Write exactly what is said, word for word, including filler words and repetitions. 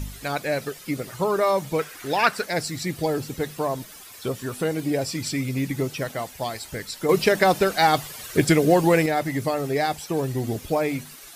not ever even heard of, but lots of S E C players to pick from. So if you're a fan of the S E C, you need to go check out Prize Picks. Go check out their app. It's an award-winning app. You can find it on the App Store and Google Play.